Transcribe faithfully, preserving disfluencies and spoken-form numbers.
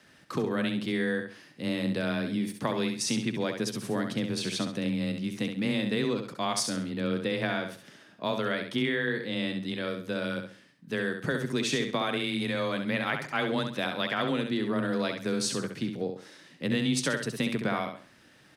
cool running gear, and uh, you've probably seen people like this before on campus or something, and you think, man, they look awesome. You know, they have all the right gear, and you know the their perfectly shaped body. You know, and man, I I want that. Like I want to be a runner like those sort of people. And then you start to think about,